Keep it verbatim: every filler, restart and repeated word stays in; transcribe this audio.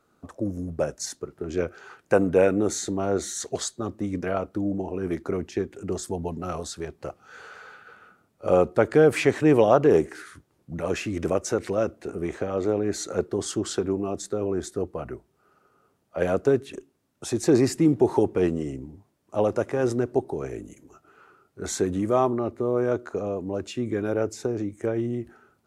vůbec, protože ten den jsme z ostnatých drátů mohli vykročit do svobodného světa. Také všechny vlády dalších dvacet let vycházely z etosu sedmnáctého listopadu. A já teď sice s jistým pochopením, ale také s nepokojením se dívám na to, jak mladší generace říkají,